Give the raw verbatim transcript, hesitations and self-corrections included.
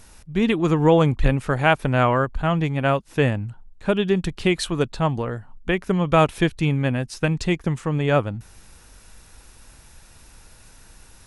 Beat it with a rolling pin for half an hour, pounding it out thin. Cut it into cakes with a tumbler. Bake them about fifteen minutes, then take them from the oven.